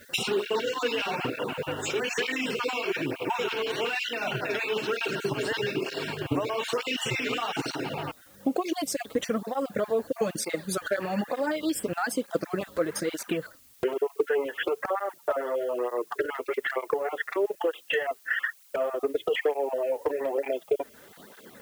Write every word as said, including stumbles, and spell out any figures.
su Polonia, sui genitori, poi la Ucraina e la У кожній церкві чергували правоохоронці, зокрема у Миколаєві сімнадцять патрульних поліцейських. Питання свята, Патрульна поліція Миколаївської області, забезпечувала охорону громадського